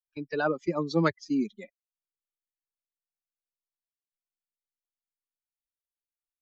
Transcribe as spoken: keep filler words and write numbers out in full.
ممكن تلعبها في أنظمة كتير يعني.